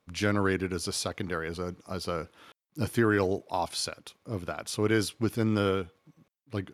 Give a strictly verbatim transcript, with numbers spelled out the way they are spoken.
generated as a secondary, as a as a ethereal offset of that. So it is within the like